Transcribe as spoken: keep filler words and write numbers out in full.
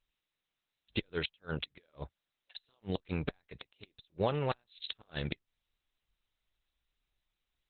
The others turned to go, some looking back at the capes one last time.